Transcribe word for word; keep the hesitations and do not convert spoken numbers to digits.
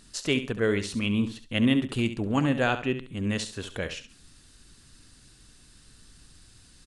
state the various meanings, and indicate the one adopted in this discussion.